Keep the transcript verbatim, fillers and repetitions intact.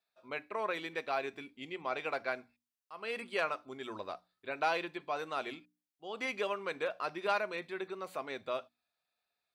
Metro റെയിലിന്റെ കാര്യത്തിൽ ഇനി മറികടക്കാൻ അമേരിക്കയാണ് മുന്നിലുള്ളത്. രണ്ടായിരത്തി പതിനാലിൽ മോദി ഗവൺമെന്റ് അധികാരം ഏറ്റെടുക്കുന്ന സമയത്ത്